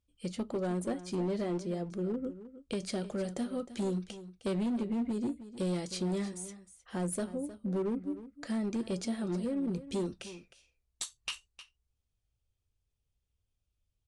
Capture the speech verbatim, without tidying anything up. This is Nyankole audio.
ekyokubanza kiine erangi ya bururu, ekyakurataho pink, ebindi bibiri eya kinyaasi, hazaho bururu kandi ekyaha muheru ni pink.